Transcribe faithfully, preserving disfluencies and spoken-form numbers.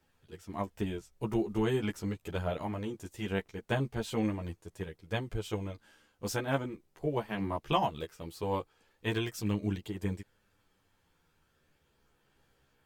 liksom alltid, och då, då är liksom mycket det här, ja, man är inte tillräckligt den personen, man är inte tillräckligt den personen. Och sen även på hemmaplan liksom, så är det liksom de olika identiteterna.